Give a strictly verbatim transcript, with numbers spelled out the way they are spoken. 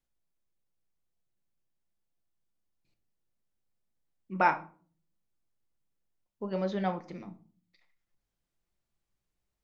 Va, juguemos una última.